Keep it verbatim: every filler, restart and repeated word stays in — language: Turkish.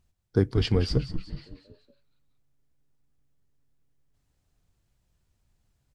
Tek başımaysa.